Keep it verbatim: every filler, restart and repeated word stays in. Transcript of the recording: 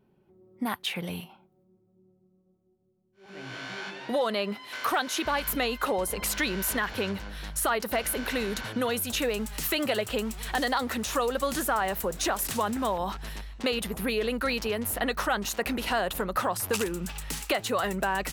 naturally. Warning! Crunchy bites may cause extreme snacking. Side effects include noisy chewing, finger licking, and an uncontrollable desire for just one more. Made with real ingredients and a crunch that can be heard from across the room. Get your own bag.